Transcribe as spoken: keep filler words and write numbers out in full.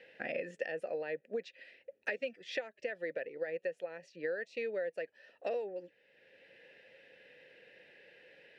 as a life, which I think shocked everybody, right? This last year or two, where it's like, oh, well,